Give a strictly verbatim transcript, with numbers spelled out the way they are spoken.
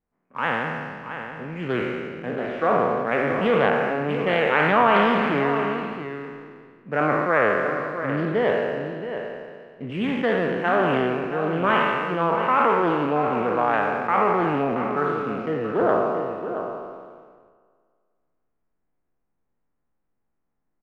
I usually, as I struggle, right, we feel that. And we say, I know I need to, but I'm afraid. I need this. And Jesus doesn't tell you, well, you might, you know, probably you won't be reviled. Probably you won't be persecuted. He says you will.